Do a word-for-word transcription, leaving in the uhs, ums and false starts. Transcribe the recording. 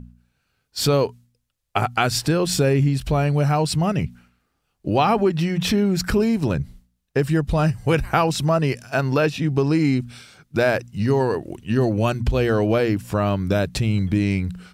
So I, I still say he's playing with house money. Why would you choose Cleveland if you're playing with house money unless you believe that you're you're one player away from that team being